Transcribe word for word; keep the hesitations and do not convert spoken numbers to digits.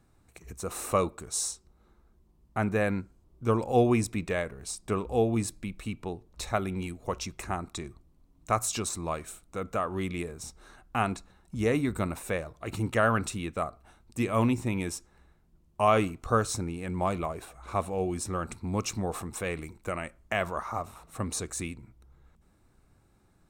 It's a focus. And then there'll always be doubters. There'll always be people telling you what you can't do. That's just life. That that really is. And yeah, you're going to fail. I can guarantee you that. The only thing is, I personally in my life have always learned much more from failing than I ever have from succeeding.